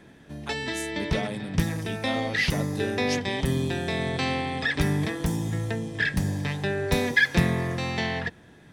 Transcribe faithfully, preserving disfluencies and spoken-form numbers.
Angst mit deinem Kriegerschattenspiel.